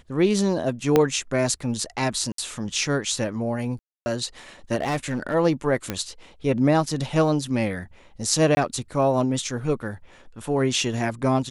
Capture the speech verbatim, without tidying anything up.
The reason of George Bascom's absence from church that morning was that after an early breakfast he had mounted Helen's mare and set out to call on Mister Hooker before he should have gone to